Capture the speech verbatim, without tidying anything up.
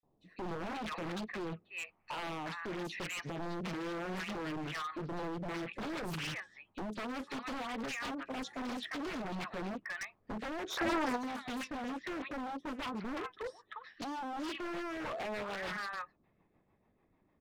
filhões, né, que as políticas da minha irmã e do meu irmão treze, então eu fui criada assim, praticamente econômica, né? Então eu tinha uma infância muito com muitos adultos e muito... É,